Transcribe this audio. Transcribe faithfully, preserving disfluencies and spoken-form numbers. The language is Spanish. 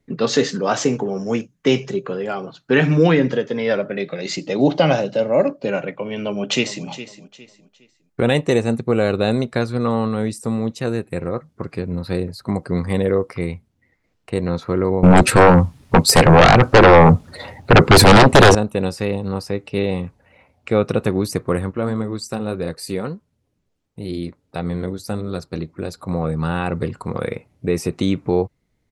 Entonces lo hacen como muy tétrico, digamos. Pero es muy entretenida la película. Y si te gustan las de terror, te la recomiendo muchísimo. Muchísimo, muchísimo, muchísimo. Suena interesante, pues la verdad en mi caso no, no he visto muchas de terror, porque no sé, es como que un género que, que no suelo mucho observar, pero, pero pues suena interesante, no sé, no sé qué, qué otra te guste. Por ejemplo, a mí me gustan las de acción y también me gustan las películas como de Marvel, como de, de ese tipo.